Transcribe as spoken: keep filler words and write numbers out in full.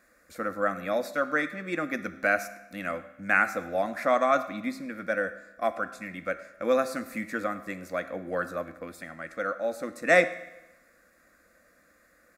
sort of around the All-Star break. Maybe you don't get the best, you know, massive long shot odds, but you do seem to have a better opportunity. But I will have some futures on things like awards that I'll be posting on my Twitter also today.